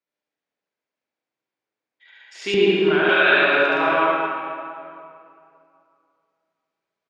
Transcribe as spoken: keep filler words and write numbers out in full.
Sì, ma allora in realtà